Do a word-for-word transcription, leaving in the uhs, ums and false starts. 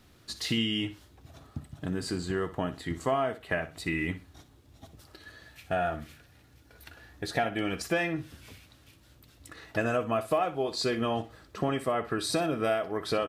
T, and this is zero point two five cap T. Um, it's kind of doing its thing. And then of my five volt signal, twenty-five percent of that works out